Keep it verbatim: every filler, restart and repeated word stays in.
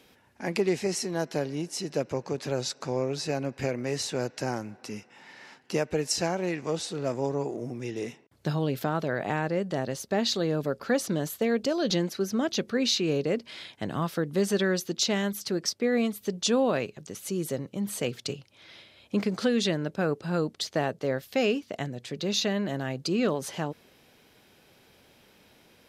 Anche le feste natalizie da poco trascorse hanno permesso a tanti di apprezzare il vostro lavoro umile. The Holy Father added that especially over Christmas, their diligence was much appreciated and offered visitors the chance to experience the joy of the season in safety. In conclusion, the Pope hoped that their faith and the tradition and ideals helped